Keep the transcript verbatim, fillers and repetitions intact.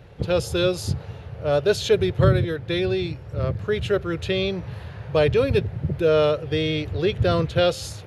test is. Uh, this should be part of your daily uh, pre-trip routine. By doing the, uh, the leak down tests